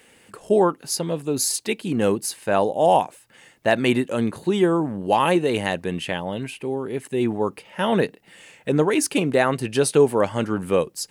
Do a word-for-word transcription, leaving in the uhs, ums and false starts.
court, some of those sticky notes fell off. That made it unclear why they had been challenged or if they were counted. And the race came down to just over one hundred votes.